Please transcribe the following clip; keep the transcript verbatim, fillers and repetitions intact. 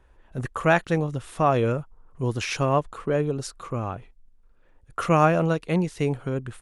and the crackling of the fire rose a sharp, querulous cry, a cry unlike anything heard before.